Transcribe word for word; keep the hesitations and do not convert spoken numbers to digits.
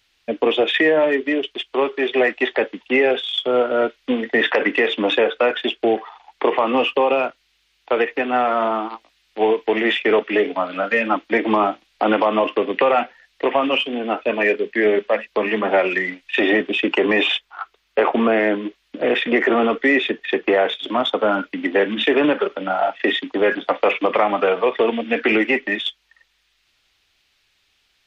με προστασία ιδίως της πρώτης λαϊκής κατοικίας, της κατοικίας της μεσαίας τάξης, που προφανώς τώρα θα δεχτεί ένα πολύ ισχυρό πλήγμα, δηλαδή ένα πλήγμα ανεπανόρθωτο. Τώρα προφανώς είναι ένα θέμα για το οποίο υπάρχει πολύ μεγάλη συζήτηση και εμείς έχουμε συγκεκριμενοποιήσει τις αιτιάσεις μας απέναντι στην κυβέρνηση. Δεν έπρεπε να αφήσει η κυβέρνηση να φτάσουν τα πράγματα εδώ. Θεωρούμε την επιλογή της